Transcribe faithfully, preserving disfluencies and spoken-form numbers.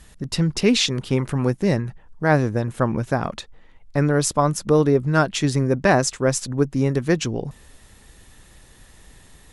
The temptation came from within rather than from without, and the responsibility of not choosing the best rested with the individual.